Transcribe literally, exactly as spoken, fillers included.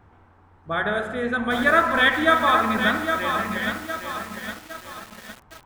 biodiversity is a measure of variety of organisms